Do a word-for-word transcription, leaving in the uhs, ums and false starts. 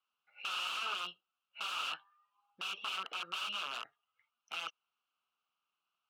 Fieri, Ha, made him irregular, as